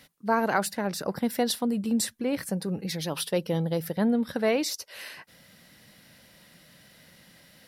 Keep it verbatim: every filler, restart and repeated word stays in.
waren de Australiërs ook geen fans van die dienstplicht. En toen is er zelfs twee keer een referendum geweest.